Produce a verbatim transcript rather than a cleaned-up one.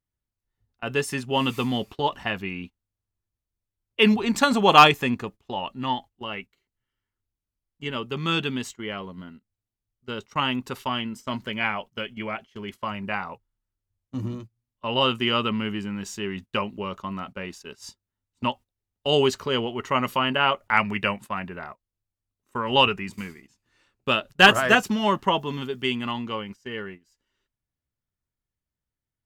Uh, this is one of the more plot-heavy... In, in terms of what I think of plot, not like, you know, the murder mystery element, the trying to find something out that you actually find out. Mm-hmm. A lot of the other movies in this series don't work on that basis. It's not always clear what we're trying to find out, and we don't find it out for a lot of these movies. But that's right. that's more a problem of it being an ongoing series.